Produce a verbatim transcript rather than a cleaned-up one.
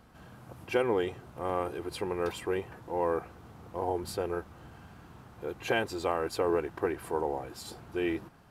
Generally, uh, if it's from a nursery or a home center, uh, chances are it's already pretty fertilized. The